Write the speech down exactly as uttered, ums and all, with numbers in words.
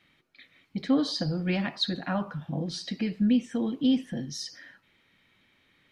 It also reacts with alcohols to give methyl ethers.